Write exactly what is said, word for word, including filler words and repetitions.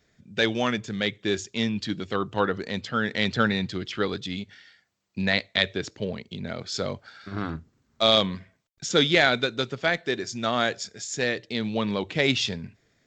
they wanted to make this into the third part of it and turn and turn it into a trilogy na- at this point, you know. So, mm-hmm. um, so yeah, the, the the fact that it's not set in one location